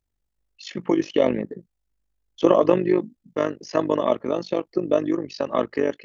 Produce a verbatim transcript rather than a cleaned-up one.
Hiçbir polis gelmedi. Sonra adam diyor, "Ben sen bana arkadan çarptın." Ben diyorum ki, "Sen arkaya